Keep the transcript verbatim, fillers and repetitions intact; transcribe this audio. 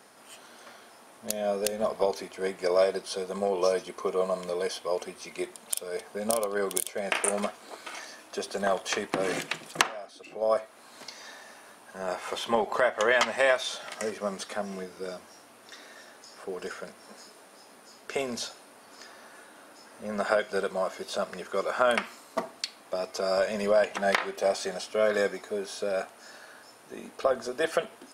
Now they're not voltage regulated, so the more load you put on them the less voltage you get, so they're not a real good transformer, just an El Cheapo power supply. Uh, for small crap around the house, these ones come with uh, four different pins in the hope that it might fit something you've got at home. But uh, anyway, no good to us in Australia because uh, the plugs are different.